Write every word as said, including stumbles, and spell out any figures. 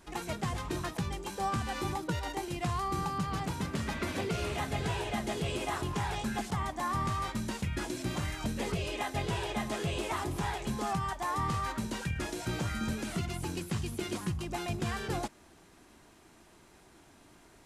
Recetar, al son de mi toada todos van a delirar. Delira, delira, delira, chica encantada. Delira, delira, delira, al son de mi toada. Siki, siki, siki, siki, siki, ven meneando.